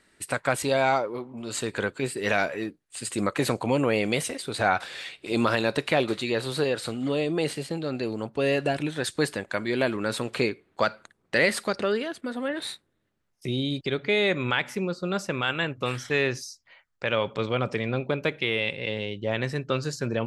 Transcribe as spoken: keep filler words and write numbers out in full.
Está casi a, no sé, creo que es- era, eh, se estima que son como nueve meses, o sea, imagínate que algo llegue a suceder, son nueve meses en donde uno puede darle respuesta, en cambio la luna son que, cuat- tres, cuatro días más o menos. Sí, creo que máximo es una semana, entonces, pero pues bueno, teniendo en cuenta que eh, ya en ese entonces tendríamos